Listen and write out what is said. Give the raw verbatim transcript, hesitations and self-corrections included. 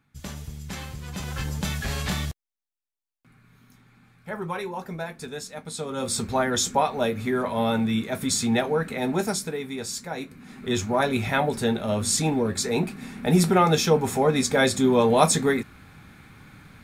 Hey everybody, welcome back to this episode of Supplier Spotlight here on the F E C Network. And with us today via Skype is Riley Hamilton of SceneWorks Incorporated. And he's been on the show before. These guys do uh, lots of great